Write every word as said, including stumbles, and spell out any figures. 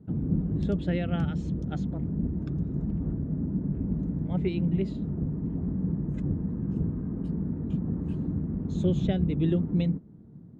شوف سيارة أصفر ما في إنجليش. Social Development